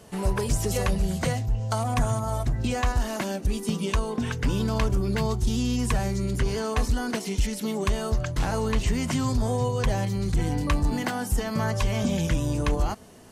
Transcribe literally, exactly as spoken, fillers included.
My waist is yeah, on me. Yeah, uh, yeah, pretty girl. Me no do no keys and tell. As long as you treat me well, I will treat you more than ten. Me no say my chain, you up.